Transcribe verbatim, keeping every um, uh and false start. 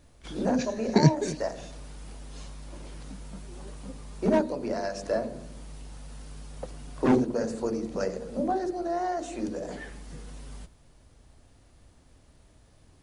You're not going to be asked that. You're not going to be asked that. Who's the best footy player? Nobody's going to ask you that.